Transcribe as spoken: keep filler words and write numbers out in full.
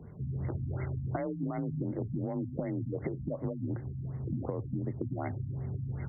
Sales management is one thing, but it's not wrong, of course, this is why.